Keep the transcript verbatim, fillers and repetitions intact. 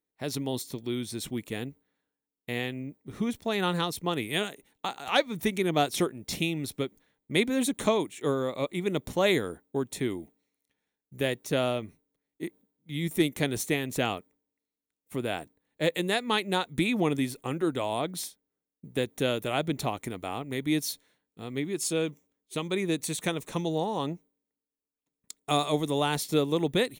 has the most to lose this weekend. And who's playing on house money? And I, I've been thinking about certain teams, but maybe there's a coach or a, even a player or two that uh, it, you think kind of stands out for that. And, and that might not be one of these underdogs that uh, that I've been talking about. Maybe it's uh, maybe it's uh, somebody that's just kind of come along uh, over the last uh, little bit